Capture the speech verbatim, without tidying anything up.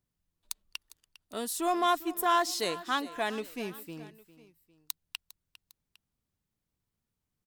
Nsoroma fitaa hyɛ hankra no mfimfini.